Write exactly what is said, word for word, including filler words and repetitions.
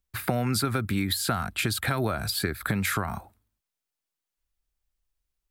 Forms of abuse such as coercive control.